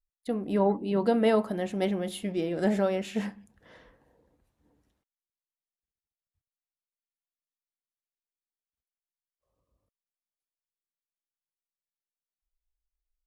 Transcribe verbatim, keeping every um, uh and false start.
就有有跟没有可能是没什么区别，有的时候也是。